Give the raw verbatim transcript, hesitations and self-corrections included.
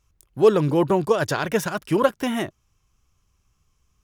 وہ لنگوٹوں کو اچار کے ساتھ کیوں رکھتے ہیں؟